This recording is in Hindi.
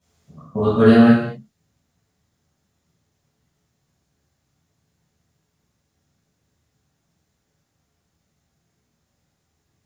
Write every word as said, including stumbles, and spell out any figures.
बहुत बढ़िया भाई।